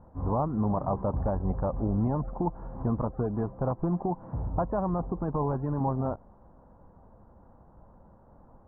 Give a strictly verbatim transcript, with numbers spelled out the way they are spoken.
два, нумар аўтаадказніка ў Менску. Ён працуе без перапынку, а цягам наступнай паўгадзіны можна